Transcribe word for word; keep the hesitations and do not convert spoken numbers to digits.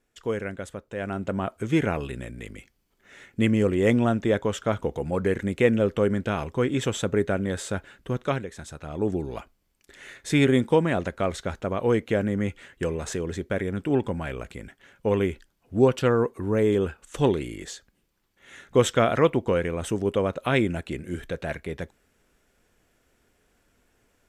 koirankasvattajan antama virallinen nimi. Nimi oli englantia, koska koko moderni kennel-toiminta alkoi Isossa Britanniassa tuhatkahdeksansataaluvulla. Siirin komealta kalskahtava oikea nimi, jolla se olisi pärjännyt ulkomaillakin, oli Water Rail Follies. Koska rotukoirilla suvut ovat ainakin yhtä tärkeitä